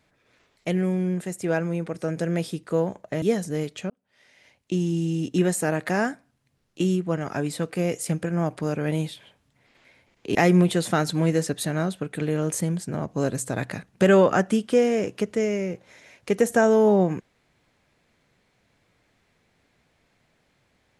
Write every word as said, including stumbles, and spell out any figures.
en un festival muy importante en México, eh, días de hecho, y iba a estar acá y bueno, avisó que siempre no va a poder venir. Y hay muchos fans muy decepcionados porque Little Sims no va a poder estar acá. Pero a ti, ¿qué, qué te, qué te ha estado